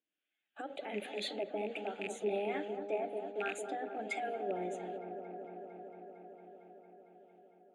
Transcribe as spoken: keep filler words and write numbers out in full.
Haupteinflüsse der Band waren Snare, Dev, Master und Terrorizer.